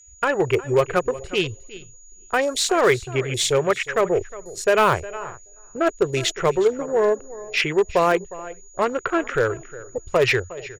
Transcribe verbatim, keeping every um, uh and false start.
I will get you a cup of tea." "I am sorry to give you so much trouble," said I. "Not the least trouble in the world," she replied. "On the contrary, a pleasure.